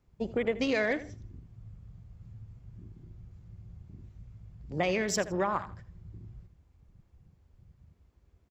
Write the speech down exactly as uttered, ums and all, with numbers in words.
Secret of the earth. Layers of rock.